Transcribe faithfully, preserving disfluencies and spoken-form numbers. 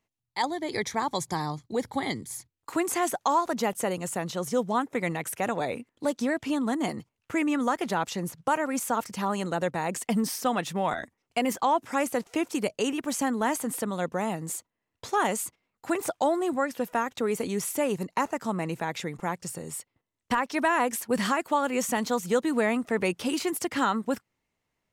Elevate your travel style with Quince. Quince has all the jet-setting essentials you'll want for your next getaway, like European linen, premium luggage options, buttery soft Italian leather bags, and so much more. And is all priced at fifty to eighty percent less than similar brands. Plus, Quince only works with factories that use safe and ethical manufacturing practices. Pack your bags with high-quality essentials you'll be wearing for vacations to come with